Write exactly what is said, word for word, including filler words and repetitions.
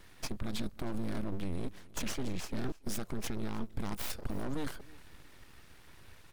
Pradziadkowie robili, cieszyli się z zakończenia prac polowych.